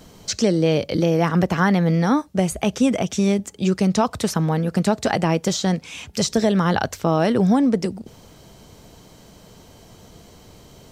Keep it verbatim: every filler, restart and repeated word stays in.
المشكلة اللي, اللي عم بتعاني منها. بس أكيد أكيد you can talk to someone, you can talk to a dietitian بتشتغل مع الأطفال. وهون بدي